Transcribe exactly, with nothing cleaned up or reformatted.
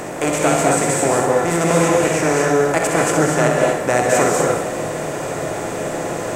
H dot two sixty-four. These are the motion picture experts group that, that sort of